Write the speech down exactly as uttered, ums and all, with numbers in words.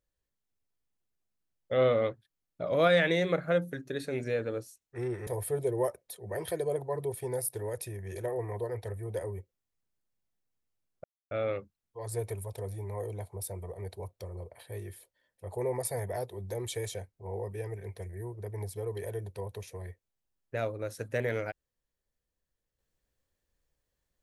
اه اه هو يعني ايه مرحلة فلتريشن زيادة بس. امم توفير للوقت، وبعدين خلي بالك برضو في ناس دلوقتي بيقلقوا من موضوع الانترفيو ده قوي، اه بالذات الفترة دي، ان هو يقول لك مثلا ببقى متوتر، ببقى خايف. فكونه مثلا يبقى قاعد قدام شاشة وهو بيعمل الانترفيو ده، بالنسبة له بيقلل التوتر شوية. لا والله صدقني انا